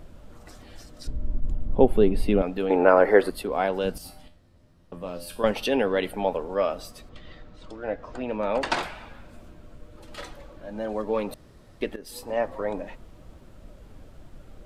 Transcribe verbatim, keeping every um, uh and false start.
Hopefully you can see what I'm doing now. Here's the two eyelets of uh, scrunched in or ready from all the rust. So we're going to clean them out, and then we're going to get this snap ring that